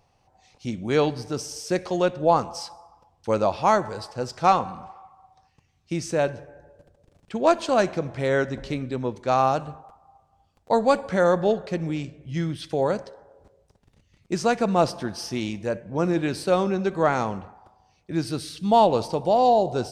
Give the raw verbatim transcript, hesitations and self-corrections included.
He wields the sickle at once, for the harvest has come. He said, "To what shall I compare the kingdom of God? Or what parable can we use for it? It's like a mustard seed that when it is sown in the ground, it is the smallest of all the